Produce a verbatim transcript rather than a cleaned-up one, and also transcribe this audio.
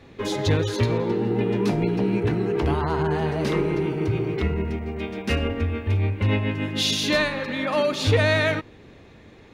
Just told me goodbye. Sherry, oh Sherry.